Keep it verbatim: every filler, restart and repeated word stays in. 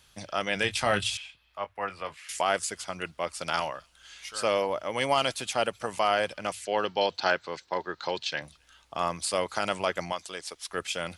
I mean, they charge upwards of five, six hundred bucks an hour. Sure. So and we wanted to try to provide an affordable type of poker coaching. Um, so kind of like a monthly subscription.